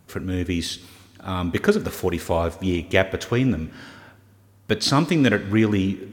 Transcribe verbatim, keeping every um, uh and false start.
different movies um, because of the forty-five year gap between them. But something that it really